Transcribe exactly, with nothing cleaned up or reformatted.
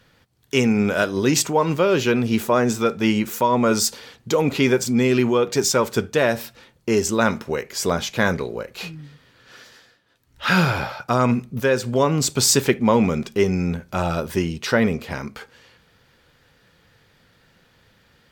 In at least one version, he finds that the farmer's donkey that's nearly worked itself to death is Lampwick slash Candlewick. Mm. um, there's one specific moment in uh, the training camp